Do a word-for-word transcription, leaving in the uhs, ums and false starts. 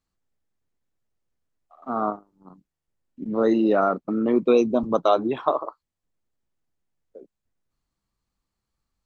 हाँ वही यार, तुमने भी तो एकदम बता दिया।